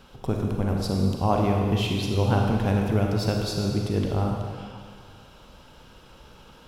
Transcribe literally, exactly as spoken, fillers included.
Quick and point out some audio issues that will happen kind of throughout this episode. We did uh,